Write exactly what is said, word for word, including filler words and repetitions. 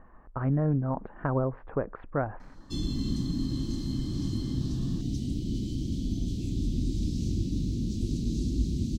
I know not how else to express.